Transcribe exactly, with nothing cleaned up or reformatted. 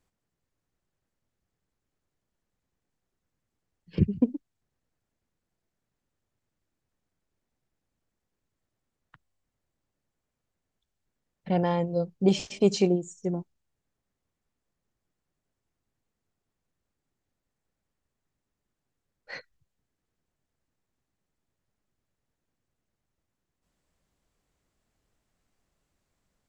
Tremendo, difficilissimo.